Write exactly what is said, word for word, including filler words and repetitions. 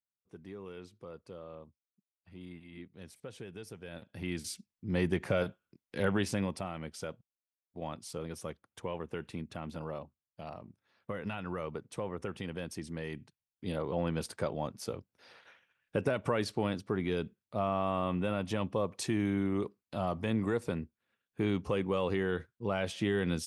the deal is, but uh, he, especially at this event, he's made the cut every single time except once. So I think it's like twelve or thirteen times in a row, um, or not in a row, but twelve or thirteen events he's made, you know, only missed a cut once. So at that price point, it's pretty good. Um, then I jump up to uh, Ben Griffin, who played well here last year and is